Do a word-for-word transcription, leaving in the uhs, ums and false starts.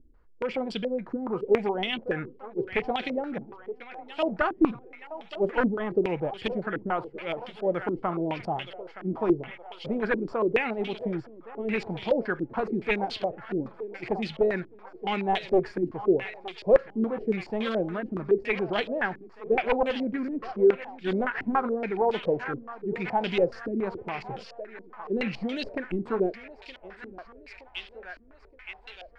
First time I guess the big league crowd was overamped and was pitching like a young guy. Hell, Duffy was overamped a little bit, pitching for the crowd uh, for the first time in a long time in Cleveland. But he was able to settle down and able to find his composure because he's been in that spot before, because he's been on that big stage before. Put Hewitt and Singer and Lynch on the big stages right now. That way, whatever you do next year, you're not having to ride the roller coaster. You can kind of be as steady as possible. And then Junis can enter that.